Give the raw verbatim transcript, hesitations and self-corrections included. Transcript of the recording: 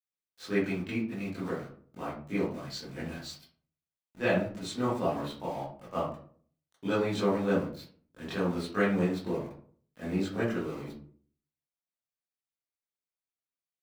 sleeping deep beneath the river like field mice in their nest. Then the snowflowers fall above, lilies over lilies, until the spring winds blow, and these winter lilies